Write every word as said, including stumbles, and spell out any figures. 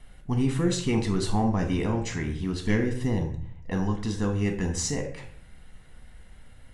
When he first came to his home by the elm tree, he was very thin and looked as though he had been sick.